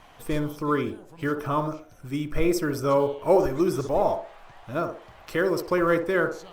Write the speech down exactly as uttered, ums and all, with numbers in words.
within three. Here come the Pacers, though. Oh, they lose the ball. Yeah, careless play right there.